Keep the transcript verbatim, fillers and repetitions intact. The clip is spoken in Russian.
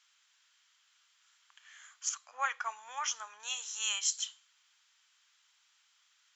сколько можно мне есть